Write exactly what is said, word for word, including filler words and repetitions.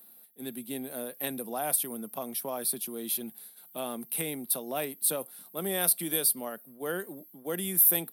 in the beginning, uh, end of last year when the Peng Shuai situation um, came to light. So let me ask you this, Mark. Where where do you think